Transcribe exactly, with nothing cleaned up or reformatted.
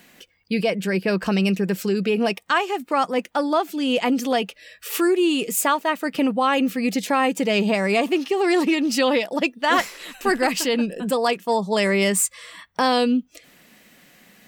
You get Draco coming in through the flue being like, I have brought like a lovely and like fruity South African wine for you to try today, Harry. I think you'll really enjoy it. Like that progression, delightful, hilarious. Um,